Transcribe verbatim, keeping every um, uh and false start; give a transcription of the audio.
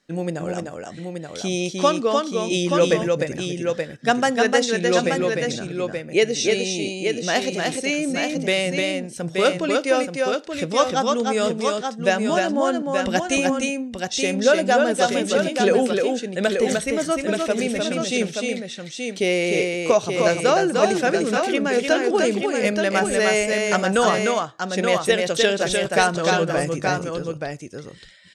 נעלמו מן העולם, כי קונגו היא לא באמת, גם בנגלדש היא לא באמת, איזושהי מערכת יחסים בין סמכויות פוליטיות, חברות רב-לאומיות, והמון המון פרטים שהם לא לגמרי אזרחים שנקלעו למערכת היחסים הזאת, ולפעמים משמשים ככוח עבודה זול, ולפעמים במקרים היותר גרועים הם למעשה המנוע שמייצר את שרשרת ההשקעה המאוד מאוד בעייתית הזאת.